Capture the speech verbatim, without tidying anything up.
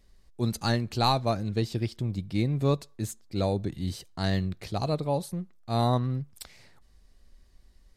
und allen klar war, in welche Richtung die gehen wird, ist, glaube ich, allen klar da draußen. Ähm,